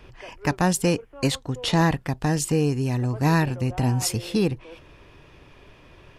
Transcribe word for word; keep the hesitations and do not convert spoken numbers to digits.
capaz de escuchar, capaz de dialogar, de transigir.